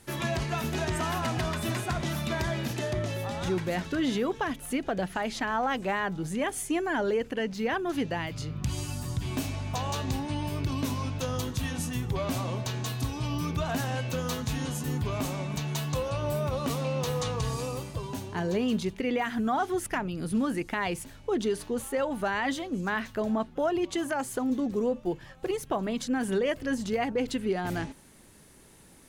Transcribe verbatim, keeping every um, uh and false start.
Gilberto Gil participa da faixa Alagados e assina a letra de A Novidade. Ó mundo tão desigual, tudo é tão desigual. Além de trilhar novos caminhos musicais, o disco Selvagem marca uma politização do grupo, principalmente nas letras de Herbert Viana.